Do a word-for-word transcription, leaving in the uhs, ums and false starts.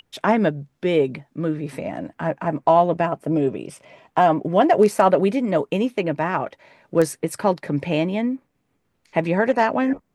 I'm a big movie fan. I, I'm all about the movies. Um, one that we saw that we didn't know anything about was it's called Companion. Have you heard of that one?